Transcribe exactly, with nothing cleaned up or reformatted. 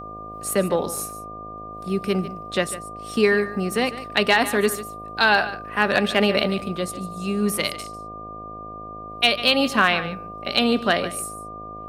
symbols. You can just hear music, I guess, or just uh, have an understanding of it, and you can just use it at any time, at any place.